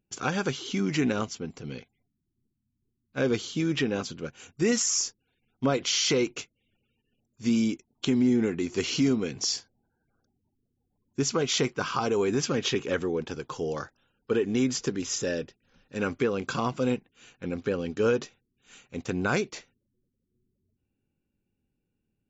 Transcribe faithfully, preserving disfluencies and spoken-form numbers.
I have a huge announcement to make. I have a huge announcement to make. This might shake the community, the humans. This might shake the hideaway. This might shake everyone to the core. But it needs to be said. And I'm feeling confident. And I'm feeling good. And tonight,